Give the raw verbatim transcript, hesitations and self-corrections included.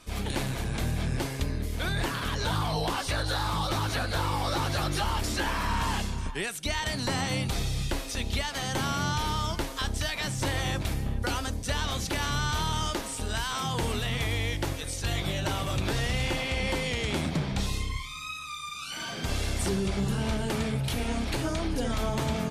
It's getting late to give it all. I took a sip from a devil's cup. Slowly, it's taking over me. The water can't come down.